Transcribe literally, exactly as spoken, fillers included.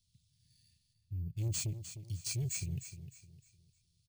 Ancient Egyptian